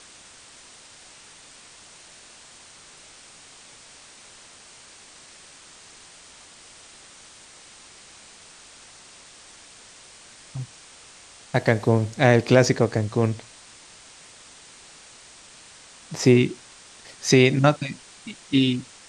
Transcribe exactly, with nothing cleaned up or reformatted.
A Cancún, ah, el clásico Cancún. Sí, sí, no te- y,